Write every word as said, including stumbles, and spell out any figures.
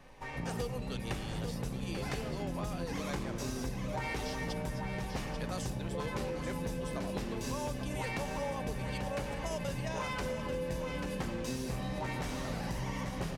Θεωρούνται οι αστυνομικοί εδώ, τώρα και από σχετάσουν τρεις το δρόμο, έχουν το σταματούν το «Ω κύριε Κόκο από την Κύπρο, ω παιδιά».